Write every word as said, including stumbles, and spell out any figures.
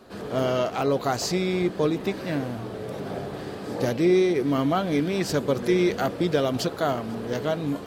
uh, alokasi politiknya. Jadi memang ini seperti api dalam sekam, ya kan?